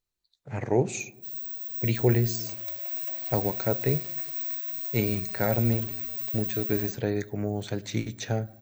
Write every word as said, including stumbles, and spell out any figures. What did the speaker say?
arroz, frijoles, aguacate, eh, carne, muchas veces trae como salchicha,